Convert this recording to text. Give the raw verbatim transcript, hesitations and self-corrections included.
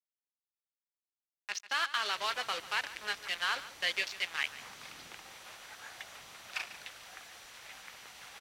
Està a la vora del Parc Nacional de Yosemite.